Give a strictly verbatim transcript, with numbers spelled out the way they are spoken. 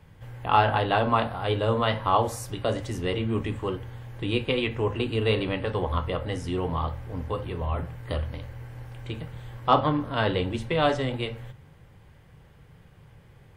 I, I love my I love my house because it is very beautiful, तो ये क्या, ये totally irrelevant है, तो वहाँ पे आपने जीरो मार्क उनको अवार्ड करने। ठीक है, अब हम लैंग्वेज पे आ जाएंगे।